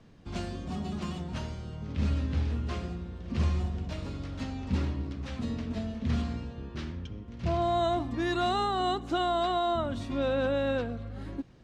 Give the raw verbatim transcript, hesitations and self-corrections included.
Ah bir ateş ver